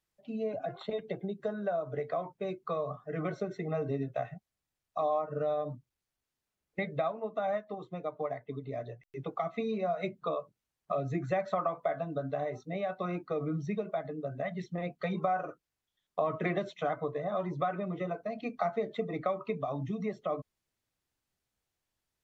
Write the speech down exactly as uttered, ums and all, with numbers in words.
कि ये अच्छे टेक्निकल ब्रेकआउट पे एक रिवर्सल सिग्नल दे देता है और एक डाउन होता है तो उसमें अपवर्ड एक्टिविटी आ जाती है। तो काफी एक जिगजैग सॉर्ट ऑफ पैटर्न बनता है इसमें, या तो एक विम्सिकल पैटर्न बनता है जिसमें कई बार ट्रेडर्स ट्रैप होते हैं। और इस बार में मुझे लगता है कि काफी अच्छे ब्रेकआउट के बावजूद ये स्टॉक